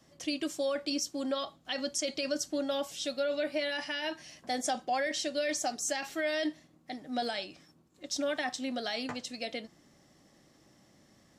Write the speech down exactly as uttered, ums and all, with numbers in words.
three to four teaspoon of, I would say tablespoon of sugar over here I have. Then some powdered sugar, some saffron, and malai. It's not actually malai which we get in.